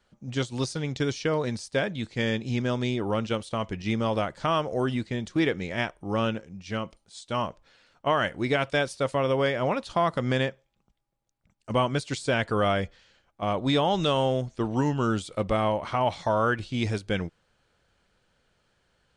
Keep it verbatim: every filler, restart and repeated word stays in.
just listening to the show instead, you can email me at run jump stomp at gmail dot com, or you can tweet at me at run jump stomp. All right, we got that stuff out of the way. I want to talk a minute about Mister Sakurai. Uh, we all know the rumors about how hard he has been.